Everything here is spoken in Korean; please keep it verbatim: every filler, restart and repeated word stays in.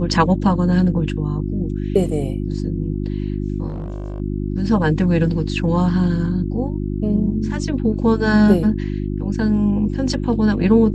뭘 작업하거나 하는 걸 좋아하고 네네. 무슨 어 문서 만들고 이러는 것도 좋아하고 뭐 음. 사진 보거나 네. 영상 편집하거나 뭐 이런 것